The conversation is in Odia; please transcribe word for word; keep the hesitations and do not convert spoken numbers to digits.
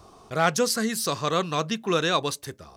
ରାଜସାହୀ ସହର ନଦୀ କୂଳରେ ଅବସ୍ଥିତ।